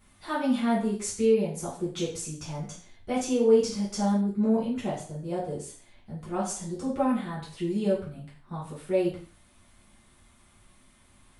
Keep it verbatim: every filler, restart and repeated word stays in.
Having had the experience of the gypsy tent, Betty awaited her turn with more interest than the others, and thrust her little brown hand through the opening, half afraid.